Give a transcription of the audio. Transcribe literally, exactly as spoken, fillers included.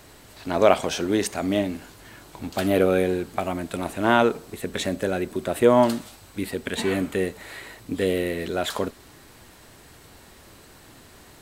Senadora José Luis también, compañero del Parlamento Nacional, vicepresidente de la Diputación, vicepresidente de las Cortes.